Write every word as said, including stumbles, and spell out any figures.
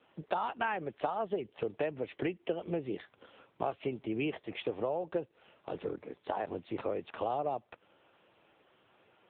da nehmen wir ansetzen und dann versplittert man sich. Was sind die wichtigsten Fragen? Also das zeichnet sich auch jetzt klar ab.